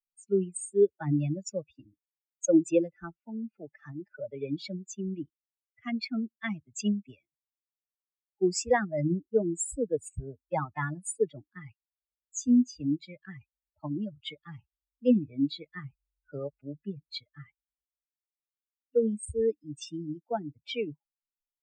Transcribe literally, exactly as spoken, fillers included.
路易斯晚年的作品总结了他丰富坎坷的人生经历，堪称爱的经典。古希腊文用四个词表达了四种爱：亲情之爱、朋友之爱、恋人之爱和不变之爱。路易斯以其一贯的智慧、